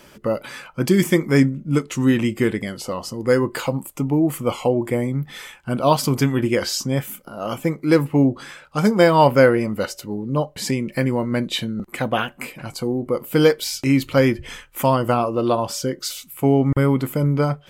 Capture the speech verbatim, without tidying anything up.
But I do think they looked really good against Arsenal. They were comfortable for the whole game, and Arsenal didn't really get a sniff. Uh, I think Liverpool, I think they are very investable. Not seen anyone mention Kabak at all, but Phillips, he's played five out of the last six for Mill defender.